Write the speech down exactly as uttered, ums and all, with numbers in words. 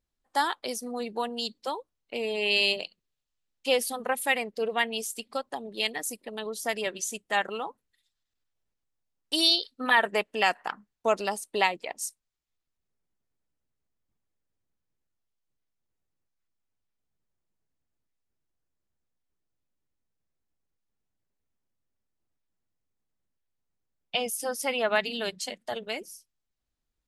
Ta- es muy bonito, eh, que es un referente urbanístico también, así que me gustaría visitarlo. Y Mar de Plata, por las playas. Eso sería Bariloche, tal vez.